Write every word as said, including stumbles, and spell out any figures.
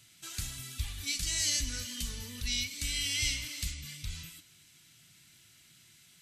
이제는 우리